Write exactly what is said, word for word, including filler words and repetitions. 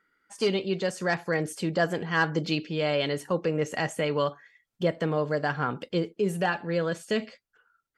student you just referenced who doesn't have the G P A and is hoping this essay will get them over the hump. Is, is that realistic?